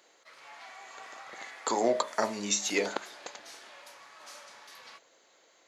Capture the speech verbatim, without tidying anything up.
круг амнистия.